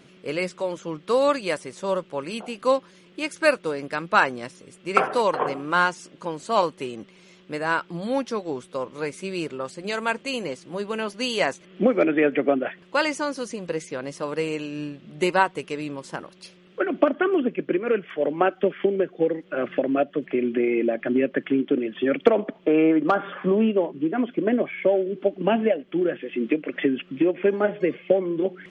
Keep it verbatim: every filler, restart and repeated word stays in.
Él es consultor y asesor político y experto en campañas. Es director de Mass Consulting. Me da mucho gusto recibirlo. Señor Martínez, muy buenos días. Muy buenos días, Yoconda. ¿Cuáles son sus impresiones sobre el debate que vimos anoche? Bueno, partamos de que primero el formato fue un mejor uh, formato que el de la candidata Clinton y el señor Trump, eh, más fluido, digamos que menos show, un poco más de altura se sintió porque se discutió, fue más de fondo